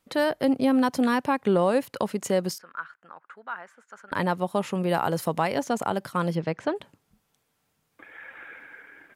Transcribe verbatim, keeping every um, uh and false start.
in ihrem Nationalpark läuft offiziell bis zum achten Oktober. Heißt das, dass in einer Woche schon wieder alles vorbei ist, dass alle Kraniche weg sind?